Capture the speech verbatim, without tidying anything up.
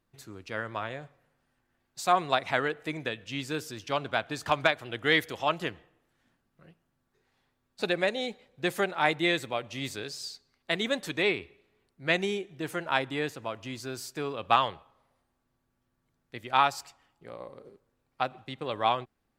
to Jeremiah. Some, like Herod, think that Jesus is John the Baptist come back from the grave to haunt him. Right? So there are many different ideas about Jesus, and even today, many different ideas about Jesus still abound. If you ask your other people around,